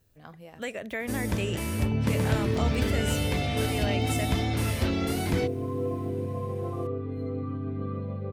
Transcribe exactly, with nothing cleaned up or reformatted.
No, yeah. Like during our date, um, oh, because we like said.